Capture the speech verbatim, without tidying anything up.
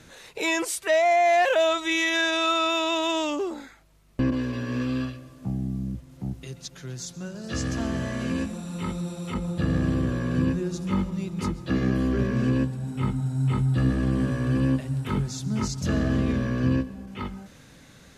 instead of you. It's Christmas time, there's no need to be afraid. At Christmas time